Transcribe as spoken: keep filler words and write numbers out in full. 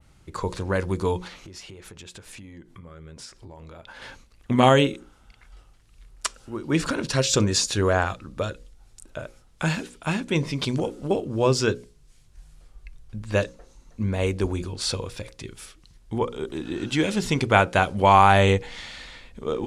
Cook, the Red Wiggle, is here for just a few moments longer. Murray, we've kind of touched on this throughout, but uh, I have I have been thinking, what what was it that made the Wiggle so effective? What, do you ever think about that? Why